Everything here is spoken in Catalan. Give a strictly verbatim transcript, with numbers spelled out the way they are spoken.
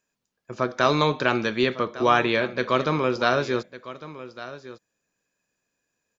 Afectar el nou tram de via pecuària d'acord amb les dades i els